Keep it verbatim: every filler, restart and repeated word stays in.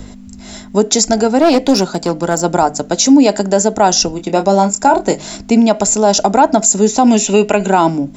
Вот, честно говоря, я тоже хотел бы разобраться, почему я, когда запрашиваю у тебя баланс карты, ты меня посылаешь обратно в свою самую свою программу.